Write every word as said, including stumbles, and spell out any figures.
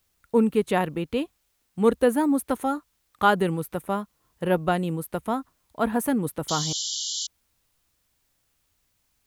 ان کے چار بیٹے مرتضیٰ مصطفیٰ، قادر مصطفیٰ، ربانی مصطفیٰ اور حسن مصطفیٰ ہیں۔